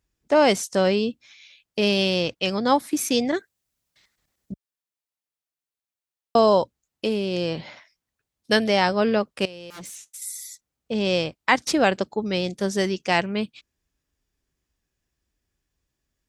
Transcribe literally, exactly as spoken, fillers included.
Estoy eh, en una oficina eh, donde hago lo que es eh, archivar documentos, dedicarme